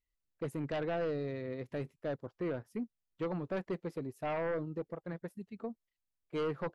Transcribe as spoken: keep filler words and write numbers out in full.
que se encarga de estadística deportiva, ¿sí? Yo como tal estoy especializado en un deporte en específico, que es hockey